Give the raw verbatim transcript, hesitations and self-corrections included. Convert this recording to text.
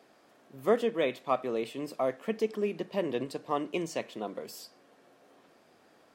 Vertebrate populations are critically dependent upon insect numbers.